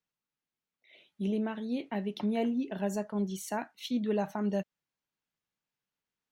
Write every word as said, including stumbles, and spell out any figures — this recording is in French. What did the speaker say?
Il est marié avec Mialy Razakandisa, fille de la femme d'affaires